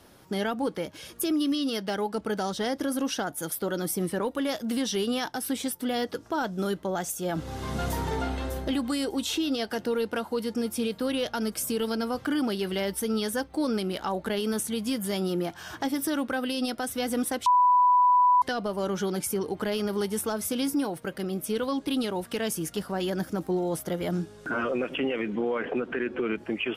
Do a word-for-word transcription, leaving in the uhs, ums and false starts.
работы. Тем не менее, дорога продолжает разрушаться. В сторону Симферополя движение осуществляют по одной полосе. Любые учения, которые проходят на территории аннексированного Крыма, являются незаконными, а Украина следит за ними. Офицер управления по связям с общественностью штаба Вооруженных сил Украины Владислав Селезнев прокомментировал тренировки российских военных на полуострове. Навчання відбуваються на території тимчасово